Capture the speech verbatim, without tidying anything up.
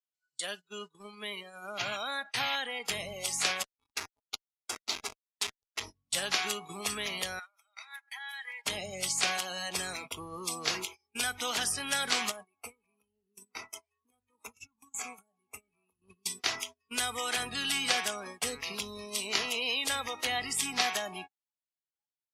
जग घूमिया थारे जैसा, जग घूमिया थारे जैसा ना कोई, न तो हंसना रुमाली न वो रंगली यादें देखी, न वो प्यारी सी नादानी।